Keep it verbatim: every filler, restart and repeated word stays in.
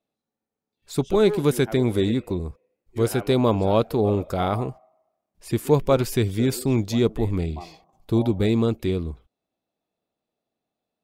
Suponha que você tem um veículo, você tem uma moto ou um carro. Se for para o serviço um dia por mês, tudo bem mantê-lo.